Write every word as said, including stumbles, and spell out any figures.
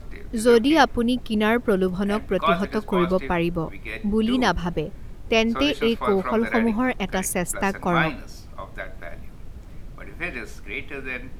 যদি আপুনি কিনাৰ প্ৰলোভনক প্ৰতিহত কৰিব পাৰিব বুলি নাভাবে, তেন্তে এই কৌশলসমূহৰ এটা চেষ্টা কৰক।